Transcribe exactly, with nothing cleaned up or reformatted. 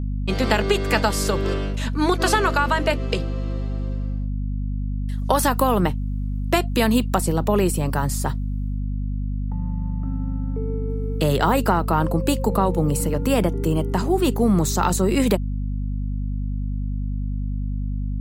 tytär pitkä tossu. Mutta sanokaa vain Peppi. Osa kolme. Peppi on hippasilla poliisien kanssa. Ei aikaakaan, kun pikkukaupungissa jo tiedettiin, että huvikummussa asui yhden